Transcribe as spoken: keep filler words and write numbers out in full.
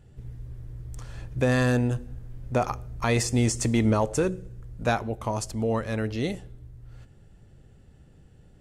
Then the ice needs to be melted. That will cost more energy.